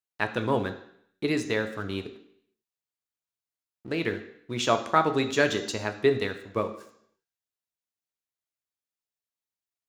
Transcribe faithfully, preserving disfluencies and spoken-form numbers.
At the moment, it is there for neither. Later, we shall probably judge it to have been there for both.